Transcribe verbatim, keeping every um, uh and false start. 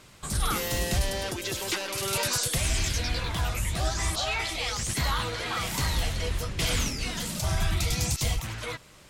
Yeah, we just gon' settle for less. Stop.